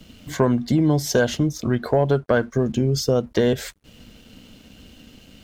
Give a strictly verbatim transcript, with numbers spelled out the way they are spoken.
from demo sessions recorded by producer Dave